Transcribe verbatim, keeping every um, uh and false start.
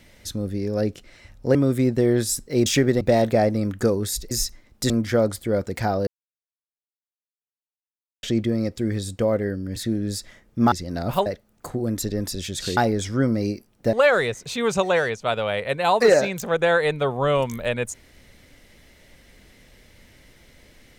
this movie. Like, late movie, there's a distributing bad guy named Ghost. He's doing drugs throughout the college. Actually doing it through his daughter, who's crazy enough. Hel- that coincidence is just crazy. By his roommate. That- hilarious. She was hilarious, by the way. And all the yeah. scenes where they're in the room and it's